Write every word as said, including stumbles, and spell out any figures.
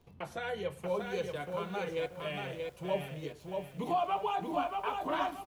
Asaya four years, I can't twelve years. Because